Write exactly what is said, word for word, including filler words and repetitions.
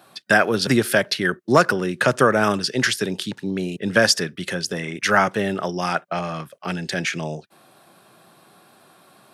That was the effect here. Luckily, Cutthroat Island is interested in keeping me invested because they drop in a lot of unintentional